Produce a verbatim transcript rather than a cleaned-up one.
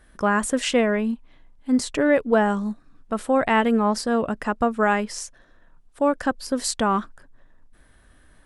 glass of sherry, and stir it well before adding also a cup of rice, four cups of stock,